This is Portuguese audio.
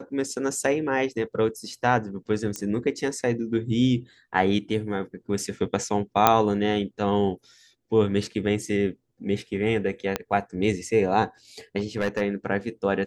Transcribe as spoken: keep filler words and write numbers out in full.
começando a sair mais, né, para outros estados. Por exemplo, você nunca tinha saído do Rio, aí teve uma época que você foi para São Paulo, né? Então, pô, mês que vem você. Mês que vem, daqui a quatro meses, sei lá, a gente vai estar indo para Vitória